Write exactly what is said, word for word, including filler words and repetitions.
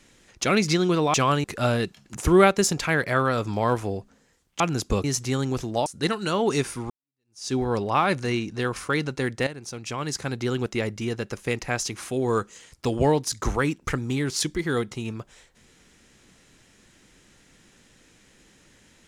Johnny's dealing with a lot. Johnny, uh, throughout this entire era of Marvel, John in this book is dealing with loss. They don't know if Reed and Sue are alive. They, they're afraid that they're dead. And so Johnny's kind of dealing with the idea that the Fantastic Four, the world's great premier superhero team,